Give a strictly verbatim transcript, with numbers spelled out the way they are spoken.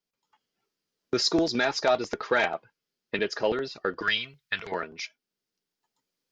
The school's mascot is the crab, and its colors are green and orange.